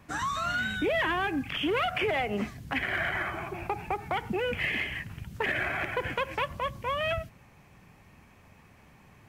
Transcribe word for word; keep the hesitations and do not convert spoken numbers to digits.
Yeah, joking.